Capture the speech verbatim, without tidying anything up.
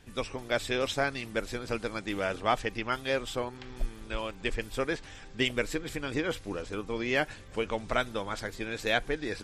con gaseosa en inversiones alternativas. Buffett y Munger son defensores de inversiones financieras puras. El otro día fue comprando más acciones de Apple y es